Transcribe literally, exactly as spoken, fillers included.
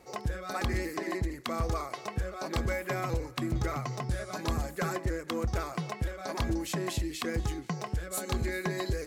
Bade ni power, I'm a better hooking guy. I'm a judge butter, I'm a mushy schedule.